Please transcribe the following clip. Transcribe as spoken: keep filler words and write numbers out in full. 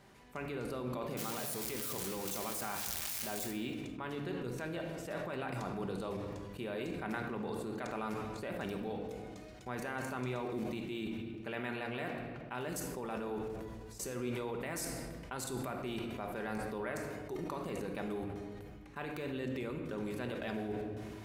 Frankie de Jong có thể mang lại số tiền khổng lồ cho Barca. Đáng chú ý, Man United được xác nhận sẽ quay lại hỏi mua de Jong, khi ấy khả năng câu lạc bộ xứ Catalan sẽ phải nhượng bộ. Ngoài ra, Samuel Umtiti, Clement Lenglet, Alex Collado, Sergio Dest, Ansu Fati và Ferran Torres cũng có thể rời Camp Nou. Harry Kane lên tiếng đồng ý gia nhập em u.